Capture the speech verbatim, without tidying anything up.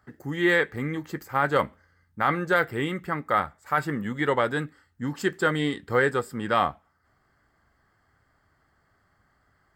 구 위에 백육십사 점, 남자 개인평가 사십육 위로 받은 육십 점이 더해졌습니다.